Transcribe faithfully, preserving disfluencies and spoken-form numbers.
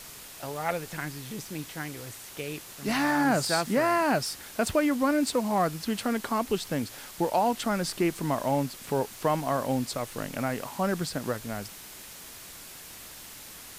a lot of the times it's just me trying to escape from yes, suffering. Yes, that's why you're running so hard. That's why you're trying to accomplish things. We're all trying to escape from our own for, from our own suffering, and I one hundred percent recognize it.